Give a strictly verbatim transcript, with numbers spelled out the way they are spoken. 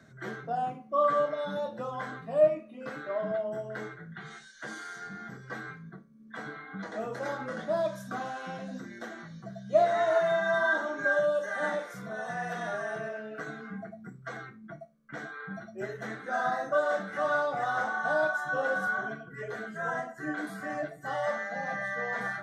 Be thankful I don't take it all. Cause I'm the tax man. Yeah, I'm the tax man. If you drive a car, I'll tax the street. If you want to sit, I'll tax your